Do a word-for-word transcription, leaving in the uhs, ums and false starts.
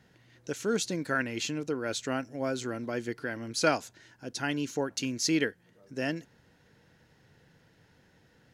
The first incarnation of the restaurant was run by Vikram himself, a tiny fourteen-seater. Then,